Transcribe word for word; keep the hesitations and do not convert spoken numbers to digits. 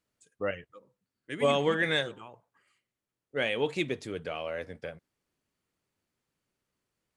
Right. So maybe well, we're gonna right. We'll keep it to a dollar. I think that.